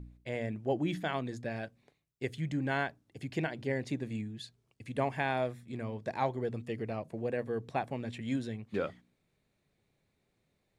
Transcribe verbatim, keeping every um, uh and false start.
And what we found is that if you do not, if you cannot guarantee the views, if you don't have, you know, the algorithm figured out for whatever platform that you're using, yeah.